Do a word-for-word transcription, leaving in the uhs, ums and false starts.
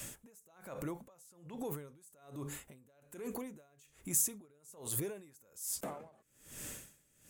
destaca a preocupação do governo do estado em dar tranquilidade e segurança aos veranistas.